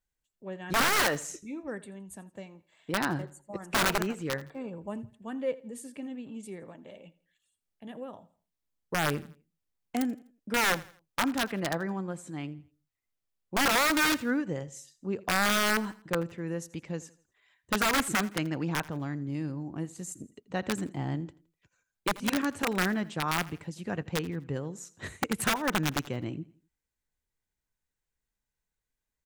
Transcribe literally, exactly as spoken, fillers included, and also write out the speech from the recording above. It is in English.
when I'm yes. you were doing something. Yeah, it's more it's gonna get easier. Okay, one one day this is gonna be easier one day, and it will. Right, and girl, I'm talking to everyone listening. We all go through this. We all go through this because there's always something that we have to learn new. It's just that doesn't end. If you had to learn a job because you got to pay your bills, it's hard in the beginning.